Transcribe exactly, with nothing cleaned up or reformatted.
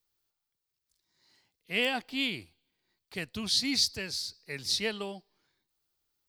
He aquí que tú hiciste el cielo